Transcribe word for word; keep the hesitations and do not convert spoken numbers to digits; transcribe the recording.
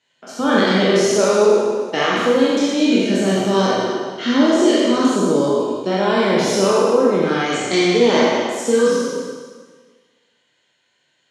Fun, and it was so baffling to me because I thought, "How is it possible that I am so organized and yet still